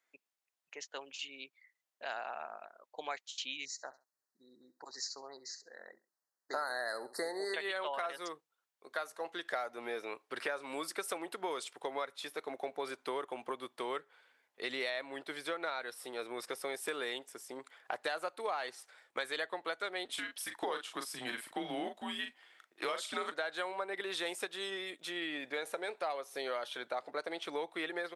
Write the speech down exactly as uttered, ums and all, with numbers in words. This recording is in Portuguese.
em questão de uh, como artista e posições. É, ah, é. O Kenny ele é um caso, um caso complicado mesmo, porque as músicas são muito boas, tipo, como artista, como compositor, como produtor. Ele é muito visionário, assim, as músicas são excelentes, assim, até as atuais. Mas ele é completamente psicótico, assim, ele ficou louco e eu acho que, na verdade, é uma negligência de, de doença mental, assim, eu acho. Ele tá completamente louco e ele mesmo